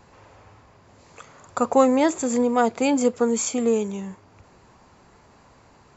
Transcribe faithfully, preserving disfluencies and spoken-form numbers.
какое место занимает индия по населению